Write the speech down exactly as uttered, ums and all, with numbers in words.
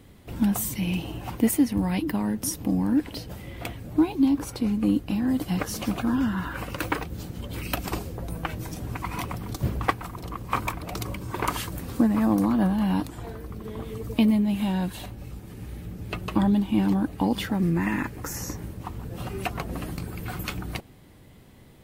Let's see. This is Right Guard Sport, right next to the Arid Extra Dry. Where they have a lot of that. And then they have Arm and Hammer Ultra Max.